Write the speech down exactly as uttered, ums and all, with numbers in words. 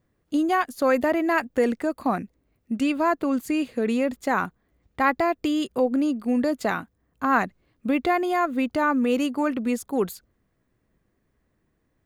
ᱤᱧᱟᱜ ᱥᱚᱭᱫᱟ ᱨᱮᱱᱟᱜ ᱛᱟᱹᱞᱠᱟᱹ ᱠᱷᱚᱱ ᱰᱤᱵᱷᱟ ᱛᱩᱞᱥᱤ ᱦᱟᱹᱲᱭᱟᱹᱨ ᱪᱟ, ᱴᱟᱴᱟ ᱴᱤ ᱚᱜᱱᱤ ᱜᱩᱰᱟᱹ ᱪᱟ ᱟᱨ ᱵᱨᱤᱴᱟᱱᱤᱭᱟ ᱵᱷᱤᱴᱟ ᱢᱮᱨᱤ ᱜᱳᱞᱰ ᱵᱤᱥᱠᱩᱴᱥ